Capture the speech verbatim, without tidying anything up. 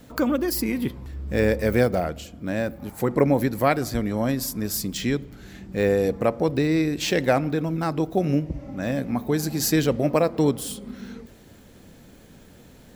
A Câmara decide. É, é verdade, né? Foi promovido várias reuniões nesse sentido, é, para poder chegar num denominador comum, né? Uma coisa que seja bom para todos.